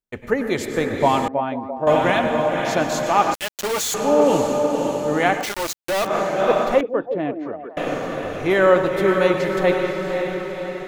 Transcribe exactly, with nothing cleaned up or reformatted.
A previous big bond buying program sent stocks into a swoon. The reaction was dubbed the taper tantrum. Here are the two major take